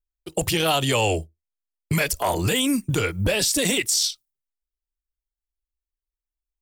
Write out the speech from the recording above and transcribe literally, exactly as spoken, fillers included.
op je radio. Met alleen de beste hits.